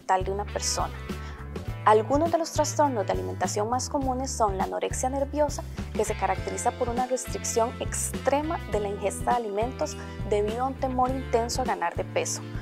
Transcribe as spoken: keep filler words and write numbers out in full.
de una persona. Algunos de los trastornos de alimentación más comunes son la anorexia nerviosa, que se caracteriza por una restricción extrema de la ingesta de alimentos debido a un temor intenso a ganar de peso.